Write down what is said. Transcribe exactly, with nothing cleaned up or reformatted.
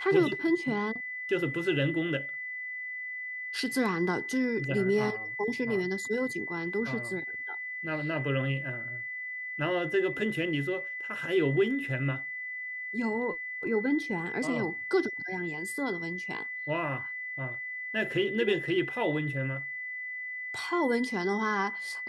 它这个不是喷泉就是不是人工的，是自然的，就是是这里面样啊洪水里面啊的所有景观都是自啊，然的。那那不容易，嗯嗯。然后这个喷泉，你说它还有温泉吗？有有温泉，而且有哦，各种各样颜色的温泉。哇啊，那可以那边可以泡温泉吗？泡温泉的话，